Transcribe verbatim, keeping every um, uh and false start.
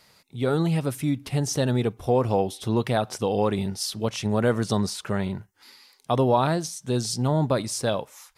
You only have a few ten centimeter portholes to look out to the audience watching whatever's on the screen. Otherwise, there's no one but yourself.